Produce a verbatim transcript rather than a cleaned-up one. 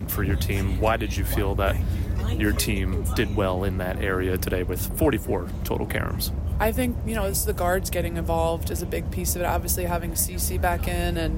for your team. Why did you feel that your team did well in that area today with forty-four total caroms? I think, you know, it's the guards getting involved is a big piece of it. Obviously having Cece back in and